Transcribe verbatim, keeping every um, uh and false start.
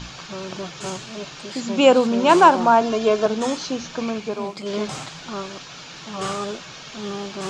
Сбер, у меня нормально, я вернулся из командировки.